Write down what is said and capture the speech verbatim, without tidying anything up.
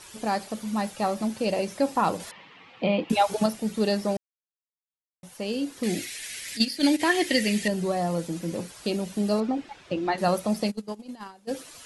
prática, por mais que elas não queiram. É isso que eu falo. É, em algumas culturas onde eu aceito, isso não tá representando elas, entendeu? Porque no fundo elas não têm, mas elas estão sendo dominadas